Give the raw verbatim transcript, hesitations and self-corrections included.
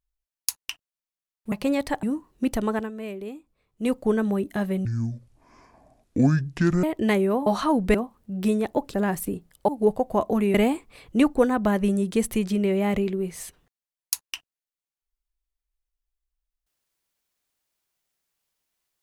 Kenyatta mita magana merĩ nĩ ũkuona Moi Avenue uingire nayo o hau mbeo nginya ukilasi o guoko kwa ũrĩo nĩ ũkuona bathi nyingĩ stage inĩ ya railways.